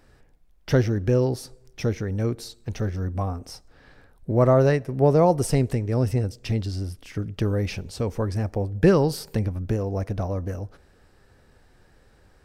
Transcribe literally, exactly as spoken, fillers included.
Treasury bills, Treasury notes, and Treasury bonds. What are they? Well, they're all the same thing. The only thing that changes is duration. So for example, bills, think of a bill like a dollar bill.